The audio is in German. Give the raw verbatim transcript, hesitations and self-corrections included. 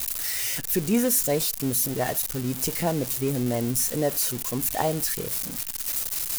Für dieses Recht müssen wir als Politiker mit Vehemenz in der Zukunft eintreten.